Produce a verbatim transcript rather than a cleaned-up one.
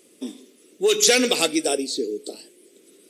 वो जन भागीदारी से होता है।